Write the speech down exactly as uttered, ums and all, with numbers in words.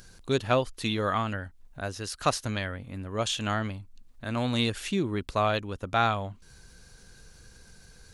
Good health to your honor, as is customary in the Russian army, and only a few replied with a bow.